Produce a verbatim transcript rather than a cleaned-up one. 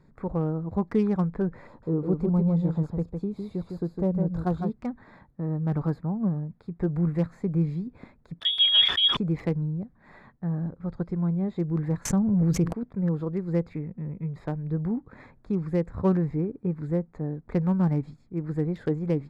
pour euh, recueillir un peu euh, vos, vos témoignages, témoignages respectifs, respectifs sur ce thème, thème tragique, euh, malheureusement, euh, qui peut bouleverser des vies, qui peut aussi des familles. Euh, votre témoignage est bouleversant, on vous écoute, mais aujourd'hui vous êtes une, une femme debout, qui vous êtes relevée et vous êtes euh, pleinement dans la vie, et vous avez choisi la vie.